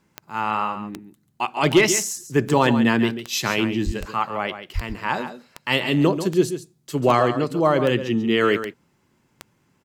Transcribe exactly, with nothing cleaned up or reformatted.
um, I, I guess the dynamic changes that heart rate can have, and, and not to just to worry, not to worry about a generic